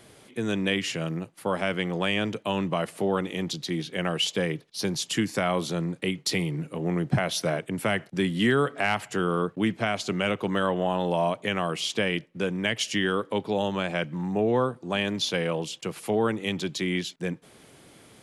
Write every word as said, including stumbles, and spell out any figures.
in the nation for having land owned by foreign entities in our state since two thousand eighteen, when we passed that. In fact, the year after we passed a medical marijuana law in our state, the next year, Oklahoma had more land sales to foreign entities than